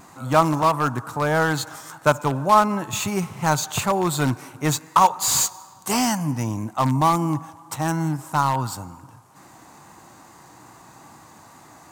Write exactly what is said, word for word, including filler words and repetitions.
young lover declares that the one she has chosen is outstanding among ten thousand.